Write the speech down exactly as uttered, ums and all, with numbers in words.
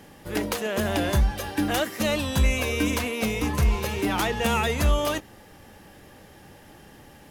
اخلي ايدي على عيون